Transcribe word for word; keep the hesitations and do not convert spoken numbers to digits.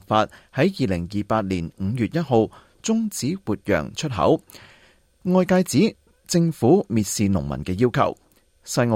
法喺二零二八年五月一號終止活羊出口。外界指政府蔑視農民嘅要求。西